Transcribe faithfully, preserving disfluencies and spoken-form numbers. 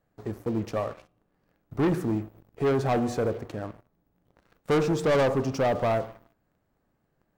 if fully charged. Briefly, here's how you set up the camera. First, you start off with your tripod.